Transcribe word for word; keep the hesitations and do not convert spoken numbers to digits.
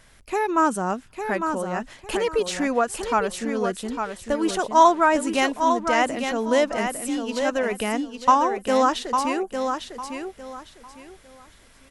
Karamazov, cried Kolya, can it be true what's taught us religion, that we shall all rise again from the dead and shall live and see each other again? All, Ilasha too?